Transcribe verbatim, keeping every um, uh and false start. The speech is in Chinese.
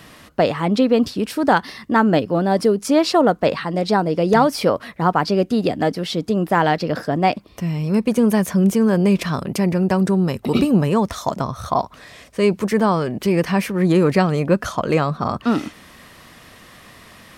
北韩这边提出的，那美国呢就接受了北韩的这样的一个要求，然后把这个地点呢就是定在了这个河内。对，因为毕竟在曾经的那场战争当中，美国并没有讨到好，所以不知道这个他是不是也有这样的一个考量哈。嗯。